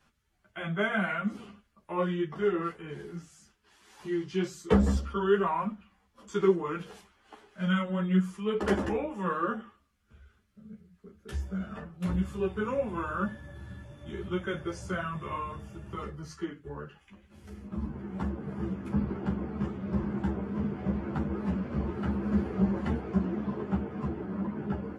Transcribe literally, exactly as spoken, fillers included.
And then all you do is you just screw it on to the wood, and then when you flip it over, let me put this down. When you flip it over, you look at the sound of the, the skateboard.